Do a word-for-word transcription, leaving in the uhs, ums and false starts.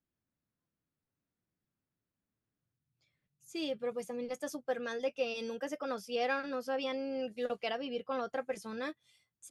Sí, pero, pues, también está supermal de que nunca se conocieron, no sabían lo que era vivir con la otra persona.